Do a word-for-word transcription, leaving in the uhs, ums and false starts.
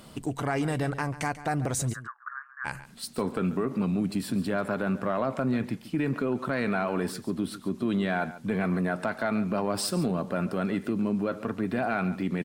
Ukraina dan angkatan bersenjata. Stoltenberg memuji senjata dan peralatan yang dikirim ke Ukraina oleh sekutu-sekutunya dengan menyatakan bahwa semua bantuan itu membuat perbedaan di medan